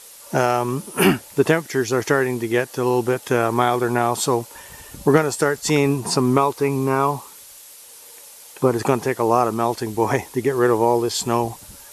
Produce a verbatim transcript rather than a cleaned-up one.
um, the temperatures are starting to get a little bit uh, milder now, so we're going to start seeing some melting now. But it's going to take a lot of melting, boy, to get rid of all this snow.